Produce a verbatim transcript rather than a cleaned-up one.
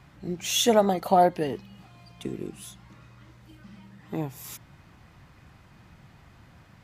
And shit on my carpet. Doo-doos. Yeah.